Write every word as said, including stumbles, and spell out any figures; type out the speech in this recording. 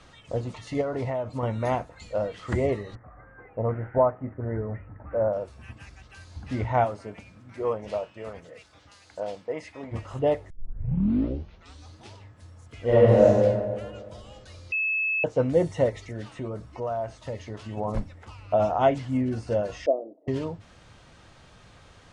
As you can see, I already have my map uh, created, and I'll just walk you through uh, the hows of going about doing it. Uh, basically, you connect, and that's a mid texture to a glass texture if you want. Uh, I use uh, Sean two.